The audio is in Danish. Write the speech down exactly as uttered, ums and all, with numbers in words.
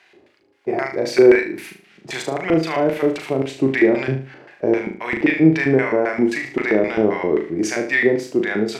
Ja, altså til at starte med, så var jeg først og fremmest studerende. Og igennem det med at være musikstuderende og især dirigentstuderende, så